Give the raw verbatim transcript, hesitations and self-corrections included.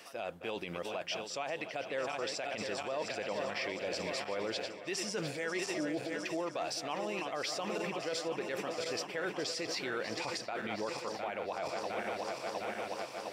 uh, building reflection. So I had to cut there for a second as well because I don't want to show you guys any spoilers. This is a very cool tour bus. Not only are some of the people dressed a little bit different, but this character sits here and talks about New York for quite a while.